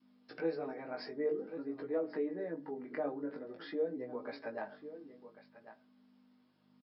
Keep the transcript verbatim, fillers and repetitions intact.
Després de la Guerra Civil, l'editorial Teide en publicà una traducció en llengua castellana.